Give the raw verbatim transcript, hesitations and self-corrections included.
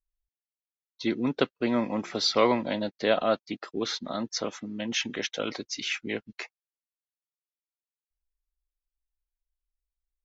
Die Unterbringung und Versorgung einer derartig großen Anzahl von Menschen gestaltet sich schwierig.